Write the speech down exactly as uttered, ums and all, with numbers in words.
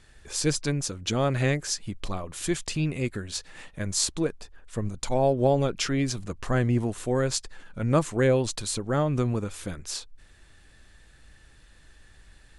With the assistance of John Hanks, he plowed fifteen acres and split, from the tall walnut trees of the primeval forest, enough rails to surround them with a fence.